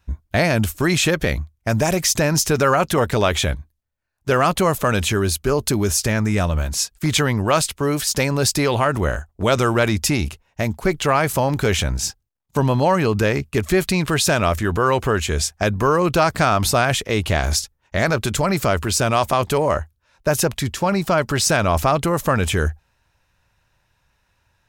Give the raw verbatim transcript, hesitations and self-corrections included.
And free shipping, and that extends to their outdoor collection. Their outdoor furniture is built to withstand the elements, featuring rust-proof stainless steel hardware, weather-ready teak, and quick-dry foam cushions. For Memorial Day, get fifteen percent off your Burrow purchase at burrow.com slash ACAST and up to twenty-five percent off outdoor. That's up to twenty-five percent off outdoor furniture